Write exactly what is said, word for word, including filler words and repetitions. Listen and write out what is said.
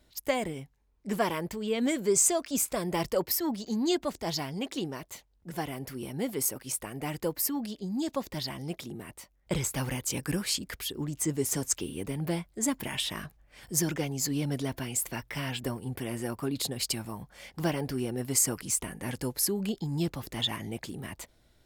cztery. Gwarantujemy wysoki standard obsługi i niepowtarzalny klimat. Gwarantujemy wysoki standard obsługi i niepowtarzalny klimat. Restauracja Grosik przy ulicy Wysockiej jeden B zaprasza. Zorganizujemy dla Państwa każdą imprezę okolicznościową. Gwarantujemy wysoki standard obsługi i niepowtarzalny klimat.